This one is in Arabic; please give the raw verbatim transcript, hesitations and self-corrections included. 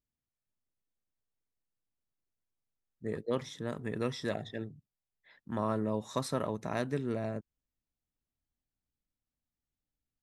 ما يقدرش، لأ ما يقدرش ده عشان ما لو خسر أو تعادل